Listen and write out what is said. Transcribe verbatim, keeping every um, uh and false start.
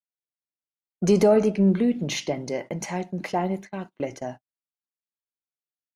Die doldigen Blütenstände enthalten kleine Tragblätter.